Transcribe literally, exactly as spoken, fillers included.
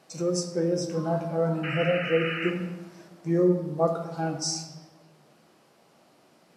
Those players do not have an inherent right to view mugged hands.